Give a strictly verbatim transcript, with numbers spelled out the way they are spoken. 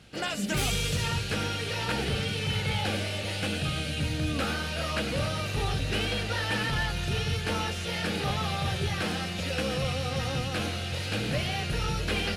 Na zdrowie!